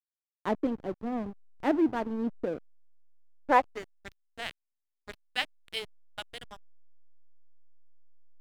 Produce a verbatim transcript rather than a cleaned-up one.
I think, again, everybody needs to practice respect. Respect is a minimum.